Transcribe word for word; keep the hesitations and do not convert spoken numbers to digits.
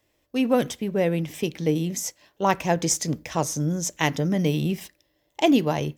We won't be wearing fig leaves like our distant cousins Adam and Eve. Anyway,